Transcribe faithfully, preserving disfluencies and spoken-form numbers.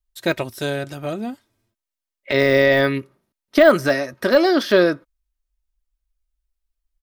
אשכרה, אתה רוצה לדבר על זה? כן, זה טריילר ש...